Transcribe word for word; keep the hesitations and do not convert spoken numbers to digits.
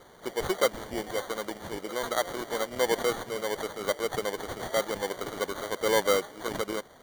tu poszukać zdjęcia, chcę na dzisiaj wygląda absolutnie nowoczesny, nowoczesne zaplecze, nowoczesny stadion, nowoczesne zaplecze hotelowe,